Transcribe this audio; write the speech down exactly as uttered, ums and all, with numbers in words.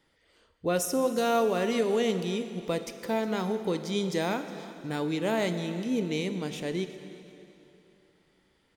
Wasoga walio wengi hupatikana huko Jinja na wilaya nyingine mashariki